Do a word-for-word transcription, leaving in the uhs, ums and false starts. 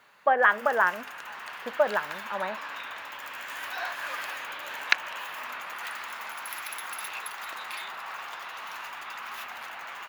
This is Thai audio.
เปิดหลังเปิดหลังทุบเปิดหลังเอาไหม